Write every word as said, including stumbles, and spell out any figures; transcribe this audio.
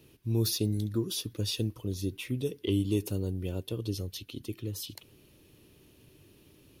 Mocenigo se passionne pour les études et il est un admirateur des antiquités classiques.